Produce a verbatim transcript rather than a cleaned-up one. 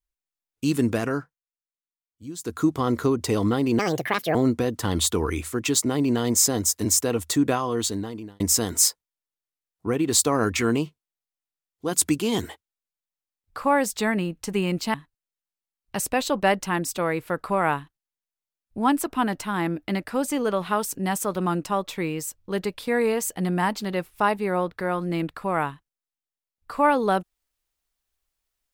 Even better? Use the coupon code tail ninety-nine to craft your own bedtime story for just ninety-nine cents instead of two dollars and ninety-nine cents. Ready to start our journey? Let's begin. Cora's Journey to the Enchant. A special bedtime story for Cora. Once upon a time, in a cozy little house nestled among tall trees, lived a curious and imaginative five-year-old girl named Cora. Cora loved